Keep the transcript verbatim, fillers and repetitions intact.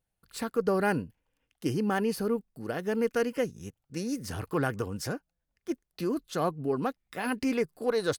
कक्षाको दौरान केही मानिसहरू कुरा गर्ने तरिका यति झर्कोलाग्दो हुन्छ कि त्यो चकबोर्डमा काँटीले कोरेजस्तो हुन्छ।